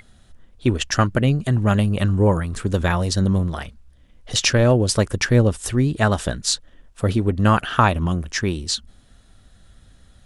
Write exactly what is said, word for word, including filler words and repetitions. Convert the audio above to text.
He was trumpeting and running and roaring through the valleys in the moonlight. His trail was like the trail of three elephants, for he would not hide among the trees.